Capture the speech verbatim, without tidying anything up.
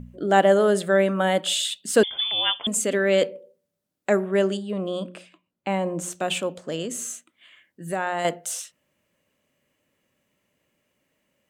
Laredo is very much, so I consider it a really unique and special place that